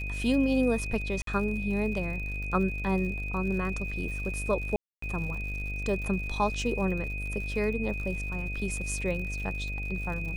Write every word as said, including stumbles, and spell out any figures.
A few meaningless pictures hung here and there on, and on the mantelpiece, which sloped forward somewhat, stood some paltry ornaments, secured in their place by a piece of string stretched in front of them.